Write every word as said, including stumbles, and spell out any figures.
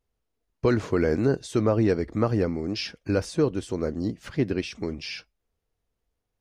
Paul Follen se marie avec Maria Munch, la sœur de son ami Friedrich Munch.